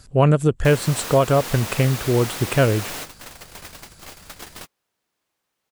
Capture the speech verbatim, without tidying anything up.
One of the peasants got up and came towards the carriage.